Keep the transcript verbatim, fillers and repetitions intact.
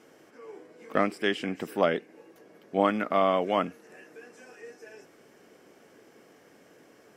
Ground station to flight. One, uh, one.